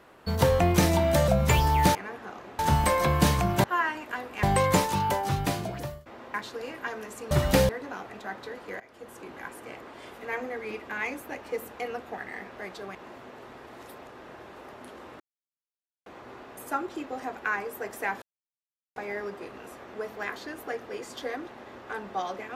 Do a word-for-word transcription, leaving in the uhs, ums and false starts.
Hi, I'm Ashley. I'm the Senior Development Director here at Kids Food Basket, and I'm going to read Eyes That Kiss in the Corner by Joanne. Some people have eyes like sapphire lagoons, with lashes like lace trimmed on ball gowns